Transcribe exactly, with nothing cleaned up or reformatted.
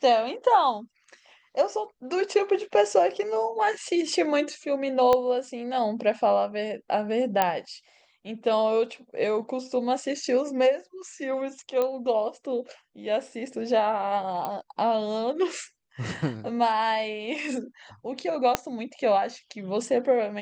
Então, então, eu sou do tipo de pessoa que não assiste muito filme novo assim, não, pra falar a ver- a verdade. Então, eu, tipo, eu costumo assistir os mesmos filmes que eu gosto e assisto já há, há anos. Mas o que eu gosto muito, que eu acho que você provavelmente